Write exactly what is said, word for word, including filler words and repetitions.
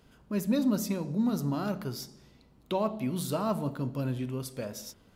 Mas mesmo assim, algumas marcas top usavam a campana de duas peças.